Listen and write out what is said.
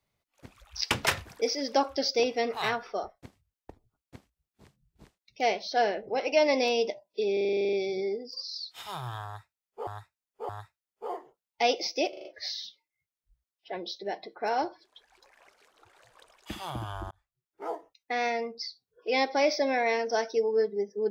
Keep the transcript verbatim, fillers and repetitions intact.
This is Doctor Stephen Alpha. Okay, so what you're gonna need is eight sticks, which I'm just about to craft, and you're gonna place them around like you would with wood